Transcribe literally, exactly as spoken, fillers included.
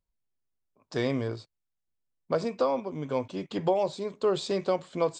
Tem mesmo. Mas então, amigão, que, que bom assim, torcer então pro final de